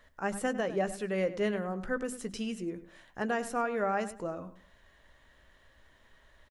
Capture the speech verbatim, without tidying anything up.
I said that yesterday at dinner on purpose to tease you, and I saw your eyes glow.